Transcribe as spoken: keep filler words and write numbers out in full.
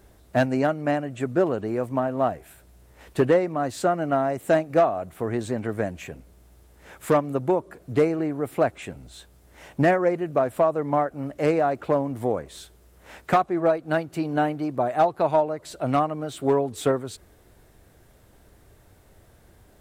and the unmanageability of my life. Today, my son and I thank God for His intervention. From the book Daily Reflections, narrated by Father Martin, A I cloned voice. Copyright nineteen ninety by Alcoholics Anonymous World Service.